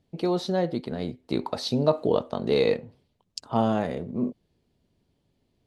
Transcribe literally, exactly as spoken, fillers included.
勉強しないといけないっていうか、進学校だったんで、はい。